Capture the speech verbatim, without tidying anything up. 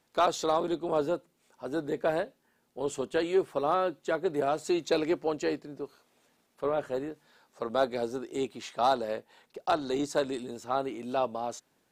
कहा अस्सलाम वालेकुम हज़रत। हज़रत देखा है, उन्होंने सोचा ये फलां चक देहात से ही चल के पहुंचा इतनी, तो फरमाया खैरियत? फरमाया कि हज़रत एक इश्काल है कि अलैसा लिल इंसान इल्ला मा